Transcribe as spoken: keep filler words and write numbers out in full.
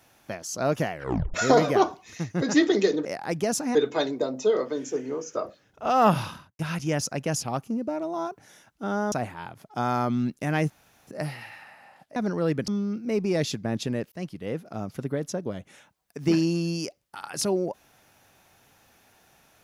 This. Okay, here we go. But you've been getting a I guess I have... bit of painting done too. I've been seeing your stuff. Oh, God, yes. I guess talking about a lot. Um, I have. Um, and I uh, haven't really been... Um, maybe I should mention it. Thank you, Dave, uh, for the great segue. The... Uh, so...